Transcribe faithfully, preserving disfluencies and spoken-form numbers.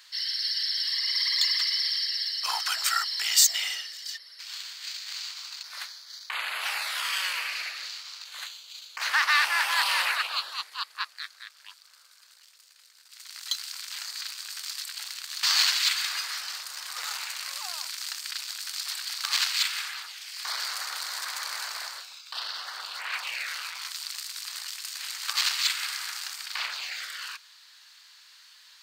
Open for business.